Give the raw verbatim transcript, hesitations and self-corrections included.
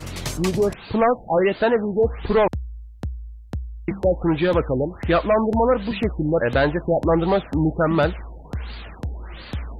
ViewGuard Plus, ayrıca ViewGuard Pro. İlkten sunucuya bakalım. Fiyatlandırmalar bu şekilde. E, bence fiyatlandırma mükemmel.